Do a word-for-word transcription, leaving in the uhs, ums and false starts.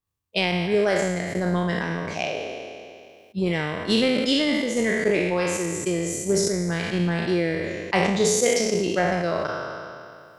and realizing that for the moment I'm okay. You know, even even if this inner critic voice is, is whispering my in my ear, I can just sit, take a deep breath, and go,